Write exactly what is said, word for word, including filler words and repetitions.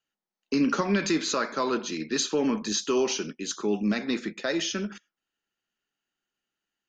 In cognitive psychology, this form of distortion is called magnification.